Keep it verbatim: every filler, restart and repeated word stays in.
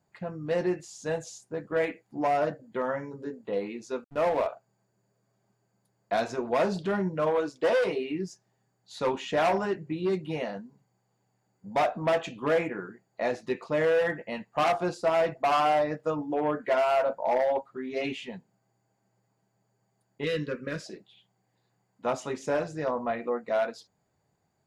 committed since the great flood during the days of Noah. As it was during Noah's days, so shall it be again, but much greater, as declared and prophesied by the Lord God of all creation. End of message. Thusly says the Almighty Lord God.